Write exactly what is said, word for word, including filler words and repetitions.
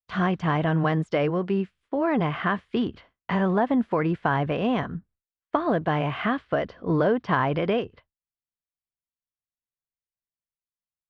High tide on Wednesday will be four and a half feet at eleven forty-five a m, followed by a half foot low tide at eight.